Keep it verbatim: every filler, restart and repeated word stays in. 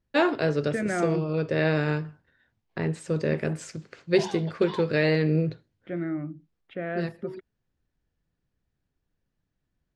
Ja, also das ist Genau, so der, eins so der ganz wichtigen kulturellen genau. Jazz, das Merkmale.